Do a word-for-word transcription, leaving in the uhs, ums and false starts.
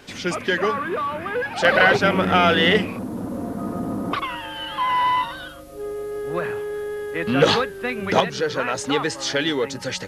Wszystkiego? Przepraszam, Ali. No, dobrze, że nas nie wystrzeliło, czy coś takiego.